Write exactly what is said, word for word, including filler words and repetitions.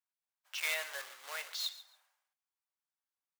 Gin and muids.